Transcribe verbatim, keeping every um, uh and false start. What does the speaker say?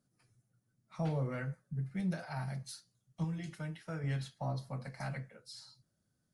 However, between the acts, only twenty-five years pass for the characters.